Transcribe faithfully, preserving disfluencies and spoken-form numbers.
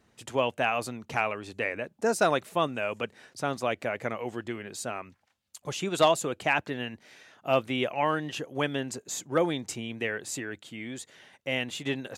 to twelve thousand calories a day. That does sound like fun, though, but sounds like uh, kind of overdoing it some. Well, she was also a captain in, of the Orange women's rowing team there at Syracuse, and she did an